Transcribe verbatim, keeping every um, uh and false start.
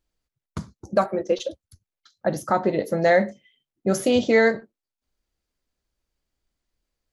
documentation. I just copied it from there. You'll see here